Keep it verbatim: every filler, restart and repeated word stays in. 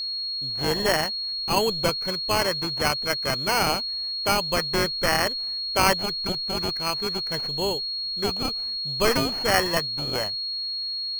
जेल्लै अ'ऊं दक्खन भारत दी यात्रा करना आं तां बड्डे पैह्र ताजी पीती दी कॉफी दी खशबो मिगी बड़ी शैल लगदी ऐ।